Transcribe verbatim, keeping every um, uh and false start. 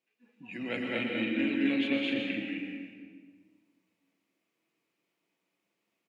You have